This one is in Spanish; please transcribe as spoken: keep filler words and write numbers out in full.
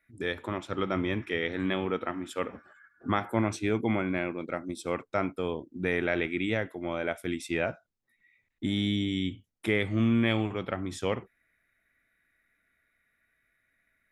debes conocerlo también, que es el neurotransmisor más conocido como el neurotransmisor tanto de la alegría como de la felicidad, y que es un neurotransmisor